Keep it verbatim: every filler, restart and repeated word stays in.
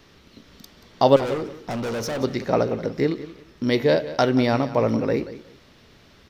அவர்கள் அந்த தசாபுத்தி காலகட்டத்தில் மிக அருமையான பலன்களை